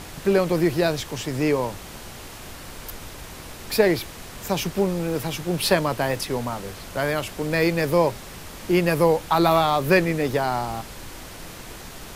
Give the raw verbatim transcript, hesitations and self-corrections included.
πλέον το δύο χιλιάδες είκοσι δύο, ξέρεις, θα σου πουν, θα σου πουν ψέματα έτσι οι ομάδες. Δηλαδή να σου πούν ναι, είναι εδώ, είναι εδώ, αλλά δεν είναι για...